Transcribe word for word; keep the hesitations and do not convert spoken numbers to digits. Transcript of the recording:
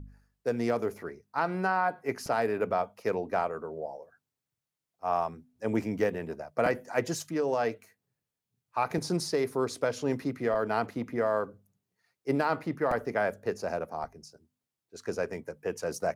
than the other three. I'm not excited about Kittle, Goddard, or Waller. Um, and we can get into that. But I, I just feel like Hawkinson's safer, especially in P P R, non-P P R. In non-P P R, I think I have Pitts ahead of Hawkinson, just because I think that Pitts has that